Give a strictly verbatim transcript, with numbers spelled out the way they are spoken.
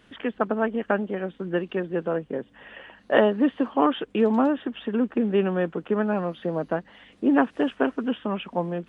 και στα παιδάκια κάνει και γαστρεντερικές διαταραχές. Ε, δυστυχώς, οι ομάδες υψηλού κινδύνου με υποκείμενα νοσήματα είναι αυτές που έρχονται στο νοσοκομείο